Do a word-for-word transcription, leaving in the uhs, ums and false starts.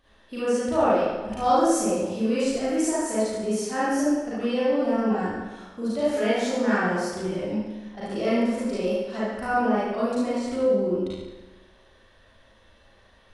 He was a Tory, but all the same he wished every success to this handsome, agreeable young man, whose deferential manners to him, at the end of the day, had come like ointment to a wound.